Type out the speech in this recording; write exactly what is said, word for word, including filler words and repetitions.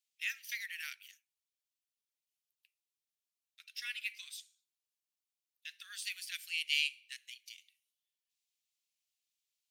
They haven't figured it out yet. But they're trying to get closer. And Thursday was definitely a day that they did.